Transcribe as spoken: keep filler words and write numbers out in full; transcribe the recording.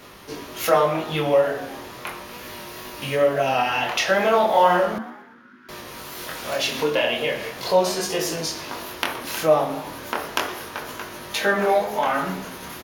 from your, your uh, terminal arm, I should put that in here, closest distance from terminal arm